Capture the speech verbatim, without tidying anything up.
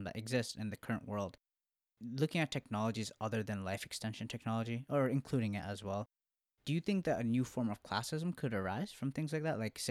that exist in the current world. Looking at technologies other than life extension technology, or including it as well, do you think that a new form of classism could arise from things like that? Like, say,